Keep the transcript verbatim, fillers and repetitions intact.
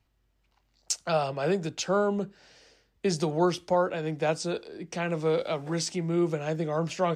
Um, I think the term is the worst part. I think that's a kind of a, a risky move, and I think Armstrong